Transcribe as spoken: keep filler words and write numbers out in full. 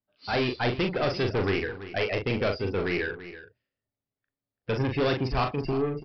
I, I think us as the reader. I, I think us as the reader. Doesn't it feel like he's talking to you?